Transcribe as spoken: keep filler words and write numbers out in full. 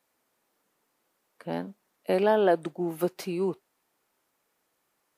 כן? אלא לתגובתיות.